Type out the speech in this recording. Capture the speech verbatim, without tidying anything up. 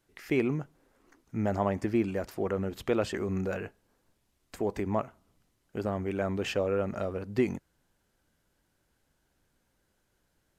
film, men han var inte villig att få den utspela sig under två timmar, utan han ville ändå köra den över ett dygn.